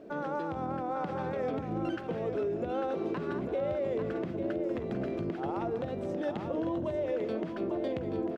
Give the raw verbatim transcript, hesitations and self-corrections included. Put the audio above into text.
For the love I hate, I let slip away.